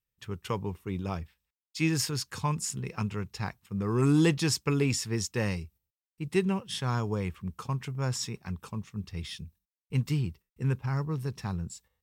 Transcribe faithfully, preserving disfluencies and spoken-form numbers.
to a trouble-free life. Jesus was constantly under attack from the religious police of his day. He did not shy away from controversy and confrontation. Indeed, in the parable of the talents,